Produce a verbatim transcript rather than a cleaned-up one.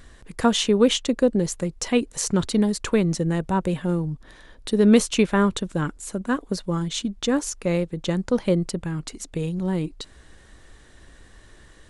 because she wished to goodness they'd take the snotty-nosed twins and their babby home, to the mischief out of that, so that was why she just gave a gentle hint about its being late.